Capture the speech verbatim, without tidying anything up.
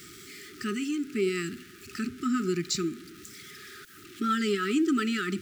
கதையின் பெயர் கற்பக விருட்சம். மாலை ஐந்து மணி அடி